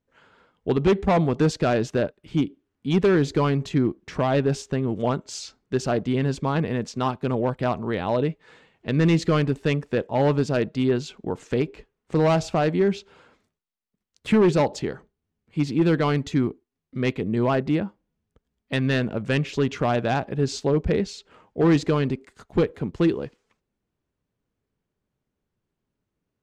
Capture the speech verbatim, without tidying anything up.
Well, the big problem with this guy is that he either is going to try this thing once, this idea in his mind, and it's not going to work out in reality, and then he's going to think that all of his ideas were fake for the last five years. Two results here. He's either going to make a new idea and then eventually try that at his slow pace, or he's going to quit completely.